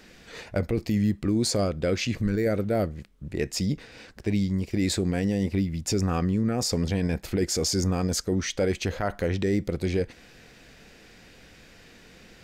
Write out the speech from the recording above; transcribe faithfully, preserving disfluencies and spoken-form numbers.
Apple T V Plus a dalších miliarda věcí, které některé jsou méně a některé více známí u nás. Samozřejmě Netflix asi zná dneska už tady v Čechách každý, protože